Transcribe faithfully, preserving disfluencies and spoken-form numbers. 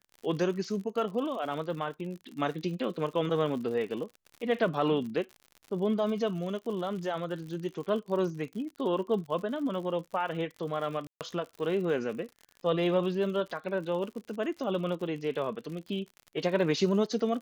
ওদেরও কিছু উপকার হলো আর আমাদের মার্কেটিং মার্কেটিংটাও তোমার কম দামের মধ্যে হয়ে গেল। এটা একটা ভালো উদ্যোগ। তো বন্ধু আমি যা মনে করলাম যে আমাদের যদি টোটাল খরচ দেখি তো ওরকম হবে না, মনে করো পার হেড তোমার আমার দশ লাখ করেই হয়ে যাবে। তাহলে এইভাবে যদি আমরা টাকাটা জোগাড় করতে পারি তাহলে মনে করি যে এটা হবে। তুমি কি এই টাকাটা বেশি মনে হচ্ছে তোমার?